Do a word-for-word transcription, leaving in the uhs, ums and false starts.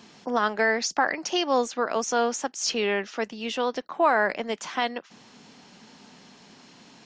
Longer Spartan tables were also substituted for the usual decor in the ten